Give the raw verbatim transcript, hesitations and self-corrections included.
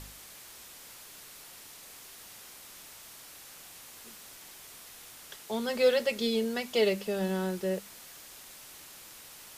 Ona göre de giyinmek gerekiyor herhalde.